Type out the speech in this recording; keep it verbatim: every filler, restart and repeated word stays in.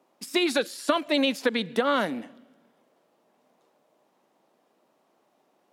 He sees that something needs to be done.